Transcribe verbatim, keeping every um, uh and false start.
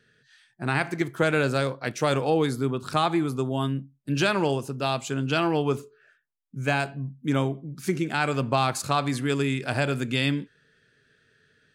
And I have to give credit, as I, I try to always do, but Chavi was the one, in general with adoption, in general with that, you know, thinking out of the box. Chavi's really ahead of the game.